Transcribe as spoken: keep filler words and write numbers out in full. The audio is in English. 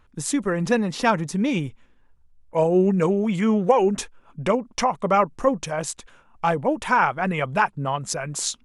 the superintendent shouted to me. "Oh, no, you won't. Don't talk about protest. I won't have any of that nonsense."